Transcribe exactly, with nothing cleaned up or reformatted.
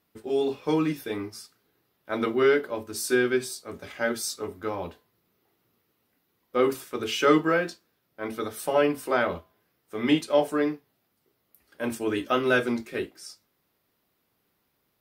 all holy things, and the work of the service of the house of God, both for the showbread and for the fine flour, for meat offering and for the unleavened cakes.